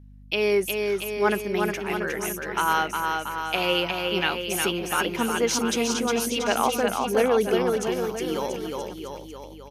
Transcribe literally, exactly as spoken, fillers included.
is is one of the main drivers of, of, of a, you know, you know seeing body composition change you want to see, but also literally being able to feel.